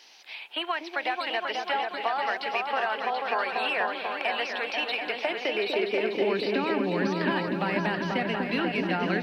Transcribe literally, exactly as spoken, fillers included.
He wants production of the stealth bomber to be put on hold for a year, and the Strategic Defense Initiative, or Star Wars, cut by about seven billion dollars.